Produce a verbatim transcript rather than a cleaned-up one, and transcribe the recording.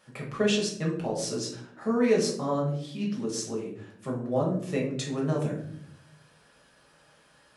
Capricious impulses hurry us on heedlessly from one thing to another.